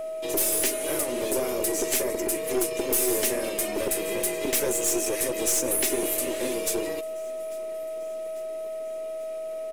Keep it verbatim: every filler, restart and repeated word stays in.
don't know why I was attracted to you, but you are now in love with me. Your presence is a heaven sent gift, you angel.